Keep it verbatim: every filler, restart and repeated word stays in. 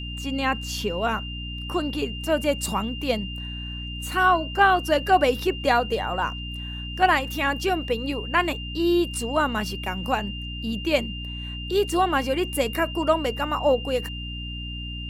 这领笑啊，困去做这床垫，吵有够多，阁袂翕条条啦。阁来听众朋友，咱的椅子啊嘛是共款，椅垫，椅子啊嘛是你坐较久拢袂感觉乌过。